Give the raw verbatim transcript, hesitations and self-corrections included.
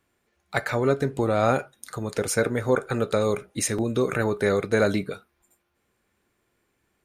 Acabó la temporada como tercer mejor anotador y segundo reboteador de la liga.